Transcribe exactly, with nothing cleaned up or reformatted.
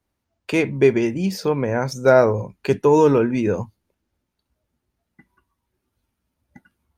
Qué bebedizo me has dado, que todo lo olvido.